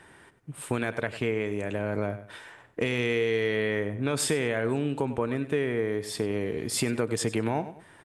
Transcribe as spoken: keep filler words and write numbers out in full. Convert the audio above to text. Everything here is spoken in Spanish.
Fue una tragedia, la verdad. Eh, no sé, algún componente se, siento que se quemó.